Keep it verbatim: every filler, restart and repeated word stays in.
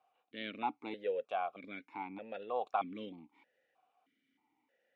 ได้รับประโยชน์จากราคาน้ำมันโลกต่ำลง